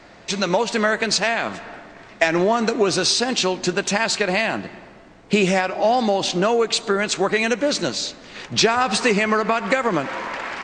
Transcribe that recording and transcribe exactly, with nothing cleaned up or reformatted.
that most Americans have, and one that was essential to the task at hand. He had almost no experience working in a business. Jobs to him are about government.